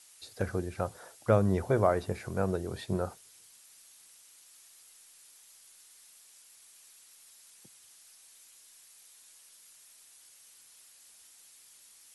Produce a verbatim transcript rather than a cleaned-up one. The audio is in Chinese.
在手机上，不知道你会玩一些什么样的游戏呢？